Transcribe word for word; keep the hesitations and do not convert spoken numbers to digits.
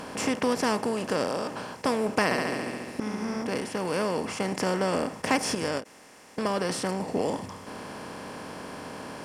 去多照顾一个动物伴。嗯，对，所以我又选择了开启了猫的生活。